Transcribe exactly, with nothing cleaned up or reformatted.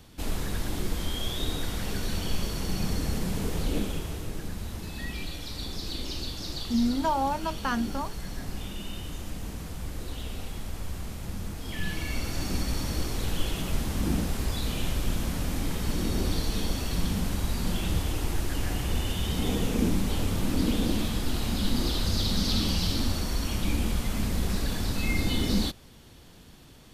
No, no tanto.